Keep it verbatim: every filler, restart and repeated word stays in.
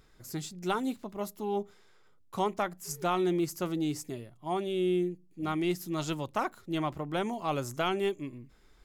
W sensie dla nich po prostu kontakt zdalny miejscowy nie istnieje. Oni na miejscu na żywo tak, nie ma problemu, ale zdalnie mm.